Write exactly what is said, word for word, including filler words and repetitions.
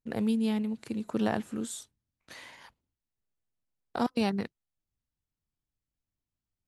امين يعني ممكن يكون لقى الفلوس. اه يعني